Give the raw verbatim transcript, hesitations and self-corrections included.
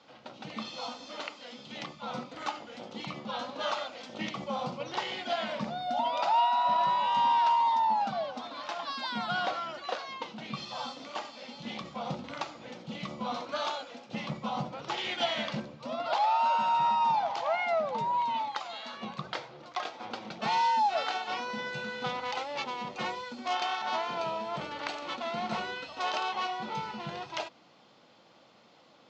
Keep on moving, keep on grooving, keep on loving, keep on believing. Keep on moving, keep on grooving, keep on loving, keep on believing.